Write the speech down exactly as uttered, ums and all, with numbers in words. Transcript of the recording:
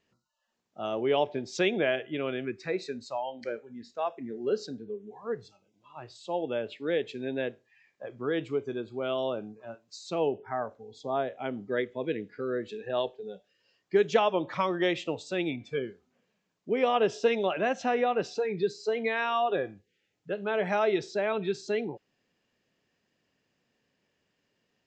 Uh, we often sing that, you know, an invitation song, but when you stop and you listen to the words of it, my soul, that's rich. And then that, that bridge with it as well, and uh, so powerful. So I, I'm grateful. I've been encouraged and helped, and a good job on congregational singing too. We ought to sing like, that's how you ought to sing. Just sing out, and doesn't matter how you sound, just sing.